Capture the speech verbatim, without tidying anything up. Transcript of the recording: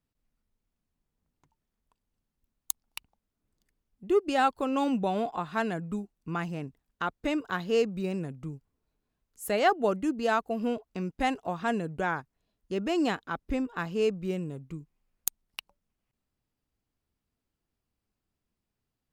Dubiakron bɔ ho ɔha na du ma hɛn apem ahansia na du. Sɛ yɛbɔ Dubiako ho mpɛn ɔha na du a, yebenya apem ahansia na du.